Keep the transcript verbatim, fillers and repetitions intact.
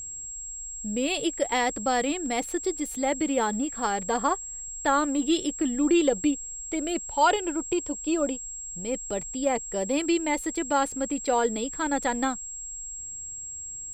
में इक ऐतबारें मैस्स च जिसलै बिरयानी खा'रदा हा तां मिगी इक लुढ़ी लब्भी ते में फौरन रुट्टी थुक्की ओड़ी। में परतियै कदें बी मैस्स च बासमती चौल नेईं खाना चाह्न्नां।